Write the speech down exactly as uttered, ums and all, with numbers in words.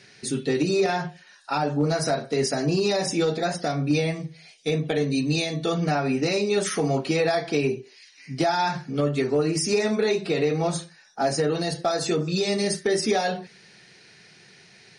bisutería, algunas artesanías y otras también emprendimientos navideños, como quiera que ya nos llegó diciembre y queremos hacer un espacio bien especial